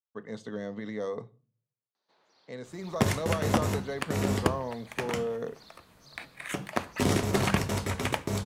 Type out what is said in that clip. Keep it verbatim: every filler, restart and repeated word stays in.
with Instagram video. And it seems like nobody thought that J Prince was wrong for